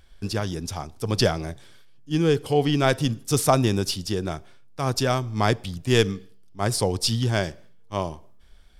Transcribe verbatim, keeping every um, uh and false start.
增加延长。怎么讲呢？因为 COVID 十九 这三年的期间呢、啊，大家买笔电、买手机，嘿，哦，